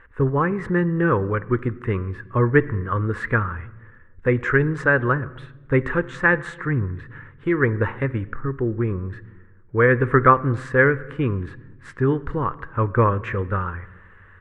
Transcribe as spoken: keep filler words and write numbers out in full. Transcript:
The wise men know what wicked things are written on the sky. They trim sad lamps, they touch sad strings, hearing the heavy purple wings, where the forgotten seraph kings still plot how God shall die.